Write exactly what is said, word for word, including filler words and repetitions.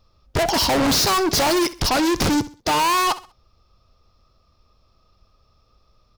幫個後生仔睇鐵打。